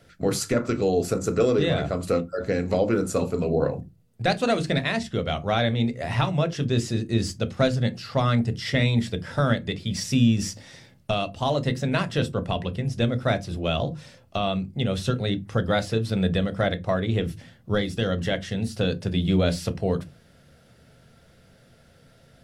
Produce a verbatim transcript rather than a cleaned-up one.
more skeptical sensibility yeah. when it comes to America involving itself in the world. That's what I was going to ask you about, right? I mean, how much of this is, is the president trying to change the current that he sees uh, politics, and not just Republicans, Democrats as well. Um, you know, certainly progressives in the Democratic Party have raised their objections to, to the U S support